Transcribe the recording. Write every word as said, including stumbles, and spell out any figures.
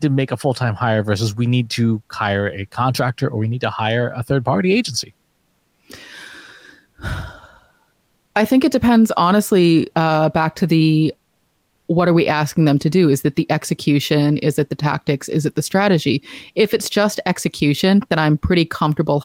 to make a full-time hire versus we need to hire a contractor or we need to hire a third-party agency? I think it depends, honestly, uh, back to the what are we asking them to do? Is it the execution? Is it the tactics? Is it the strategy? If it's just execution, then I'm pretty comfortable